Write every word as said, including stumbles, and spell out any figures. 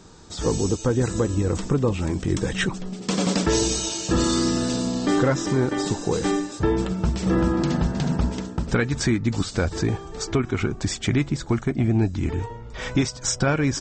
Свобода поверх барьеров. Продолжаем передачу. Красное сухое. Традиции дегустации столько же тысячелетий, сколько и виноделию. Есть старые